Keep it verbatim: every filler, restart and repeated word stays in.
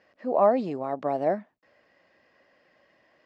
Who are you, our brother?